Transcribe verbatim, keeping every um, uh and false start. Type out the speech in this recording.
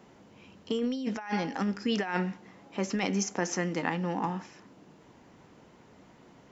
Amy Van and Ng Quee Lam has met this person that I know of.